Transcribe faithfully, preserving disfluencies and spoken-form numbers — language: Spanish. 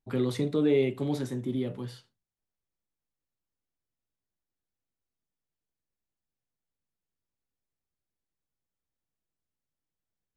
que lo siento de cómo se sentiría, pues.